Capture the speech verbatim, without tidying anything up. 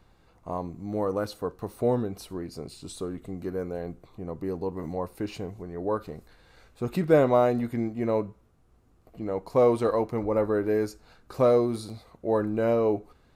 um, more or less for performance reasons, just so you can get in there and, you know, be a little bit more efficient when you're working. So keep that in mind. You can, you know, you know, close or open, whatever it is, close or no